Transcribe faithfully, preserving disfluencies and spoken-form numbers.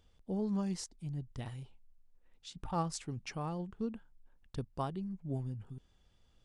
Almost in a day, she passed from childhood to budding womanhood.